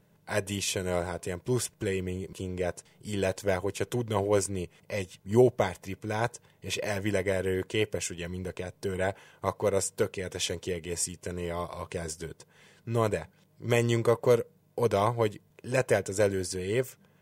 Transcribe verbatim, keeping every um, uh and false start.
additional, hát ilyen plusz playmakinget, illetve hogyha tudna hozni egy jó pár triplát, és elvileg erre ő képes ugye mind a kettőre, akkor az tökéletesen kiegészítené a, a kezdőt. Na de, menjünk akkor oda, hogy letelt az előző év,